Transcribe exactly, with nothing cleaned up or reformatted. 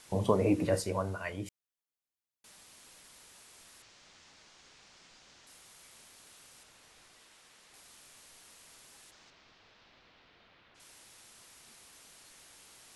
工作你会比较喜欢哪一些？